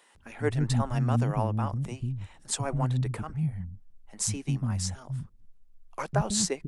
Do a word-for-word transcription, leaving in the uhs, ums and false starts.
I heard him tell my mother all about thee, and so I wanted to come here, and see thee myself. Art thou sick,